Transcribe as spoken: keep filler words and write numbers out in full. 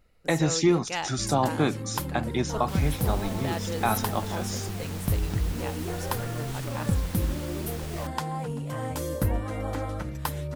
It so is used to store books and is occasionally used as an office. Things that you can get for supporting the podcast.